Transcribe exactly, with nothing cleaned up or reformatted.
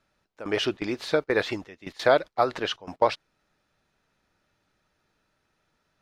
També s'utilitza per a sintetitzar altres compostos.